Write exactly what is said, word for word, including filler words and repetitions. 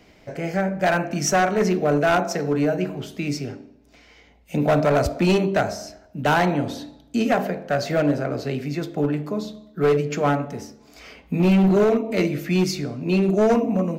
queja, garantizarles igualdad, seguridad y justicia. En cuanto a las pintas, daños y afectaciones a los edificios públicos, lo he dicho antes, ningún edificio, ningún monumento